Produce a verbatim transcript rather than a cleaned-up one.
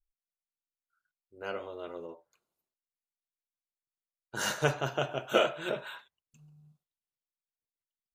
なるほど、なるほど。